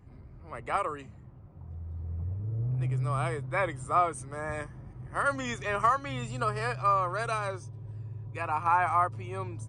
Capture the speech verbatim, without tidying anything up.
I'm like, Gottery. Niggas know I, that exhausts, man. Hermes, and Hermes, you know, uh, Red Eyes got a high R P M